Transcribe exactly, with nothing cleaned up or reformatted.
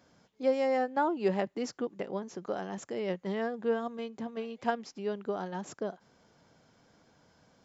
ya ya ya now you have this group that wants to go Alaska you have another group how many how many times do you want to go Alaska